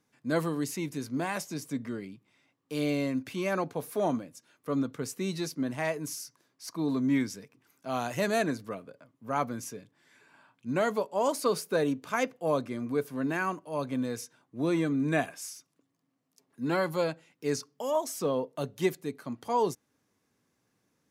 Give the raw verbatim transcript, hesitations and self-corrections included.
Nerva received his master's degree in piano performance from the prestigious Manhattan School of Music. Uh, him and his brother, Robinson. Nerva also studied pipe organ with renowned organist William Ness. Nerva is also a gifted composer.